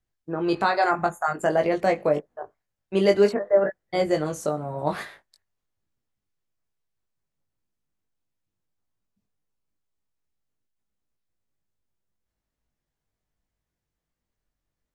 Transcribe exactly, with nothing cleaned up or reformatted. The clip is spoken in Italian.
Non mi pagano abbastanza, la realtà è questa. milleduecento euro al mese non sono...